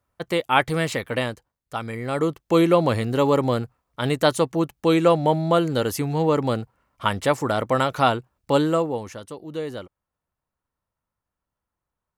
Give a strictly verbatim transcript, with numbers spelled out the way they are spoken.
ते आठव्या शेंकड्यांत तमिळनाडूंत पयलो महेंद्रवर्मन आनी ताचो पूत पयलो मम्मल नरसिंहवर्मन हांच्या फुडारपणाखाल पल्लव वंशाचो उदय जालो.